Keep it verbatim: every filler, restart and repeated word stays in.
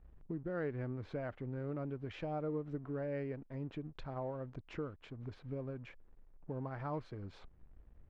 We buried him this afternoon under the shadow of the gray and ancient tower of the church of this village, where my house is.